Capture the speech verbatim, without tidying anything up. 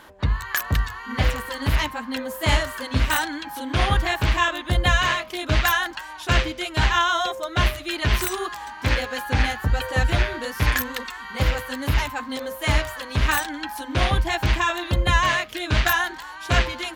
Nettwissen ist einfach, nimm es selbst in die Hand. Zur Not Heft, Kabelbinder, Klebeband. Schreib die Dinge auf und mach sie wieder zu. Du der beste Netzbastlerin bist du. Nettwissen ist einfach, nimm es selbst in die Hand. Zur Not Heft, Kabelbinder, Klebeband. Schreib die Dinge